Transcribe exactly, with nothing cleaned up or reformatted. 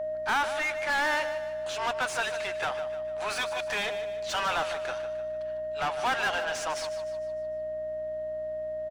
Africa, je m'appelle Salif Keita. Vous écoutez Channel Africa, la voix de la Renaissance.